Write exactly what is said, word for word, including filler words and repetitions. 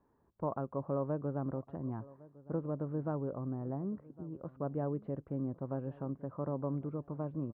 Po alkoholowego zamroczenia rozładowywały one lęk i osłabiały cierpienie towarzyszące chorobom dużo poważniejszym.